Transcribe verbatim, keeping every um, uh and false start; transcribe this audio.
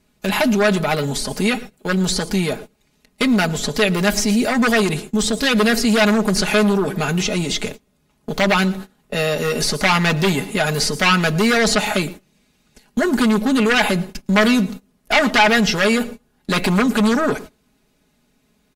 الحج واجب على المستطيع، والمستطيع إما مستطيع بنفسه أو بغيره. مستطيع بنفسه يعني ممكن صحيا يروح ما عندوش أي إشكال، وطبعا استطاعة مادية، يعني استطاعة مادية وصحية. ممكن يكون الواحد مريض أو تعبان شوية لكن ممكن يروح،